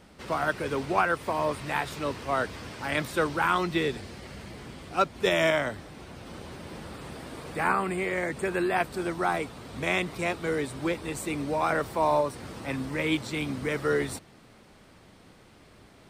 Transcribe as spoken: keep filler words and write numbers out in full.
Park of the Waterfalls National Park. I am surrounded up there. Down here to the left, to the right, Man Kentmer is witnessing waterfalls and raging rivers.